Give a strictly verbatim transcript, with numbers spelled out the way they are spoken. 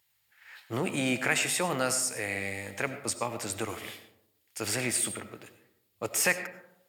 Ну і краще всього нас е, треба позбавити здоров'я. Це взагалі супер буде. Оце